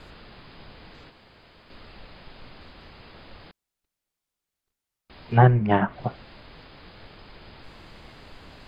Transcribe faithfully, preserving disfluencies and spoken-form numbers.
นั่นไง